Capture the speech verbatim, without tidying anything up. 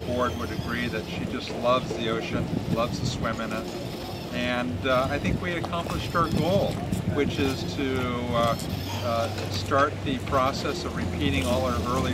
board would agree that she just loves the ocean, loves to swim in it. And uh, I think we accomplished our goal, which is to uh, uh, start the process of repeating all our early